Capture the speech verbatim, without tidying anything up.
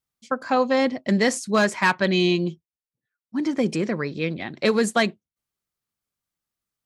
for COVID. And this was happening. When did they do the reunion? It was like